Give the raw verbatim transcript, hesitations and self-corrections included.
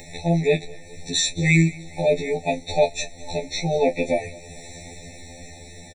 Convid Display Audio and Touch Controller Device.